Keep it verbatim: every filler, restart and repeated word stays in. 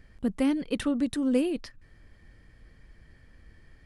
But then it will be too late.